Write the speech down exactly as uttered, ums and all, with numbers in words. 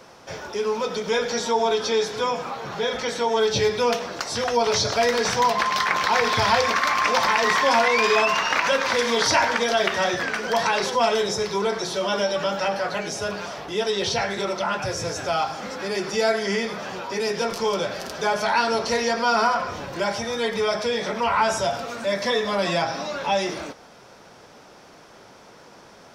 إنه مدو بيلك سوى رجيستو بيلك سوى رجيستو سوى الشقين سو هاي كهاي وحايسكوها لين اليوم ذكر الشعب جرايت هاي وحايسكوها لين سد دولة الشمال أنا بنت هالك كان السن يري الشعب جرو قعدت هستا إن الديار يهين إن دلكوله دافعان وكي معها لكن إن الدباتين خنوع عسى كي مريا هاي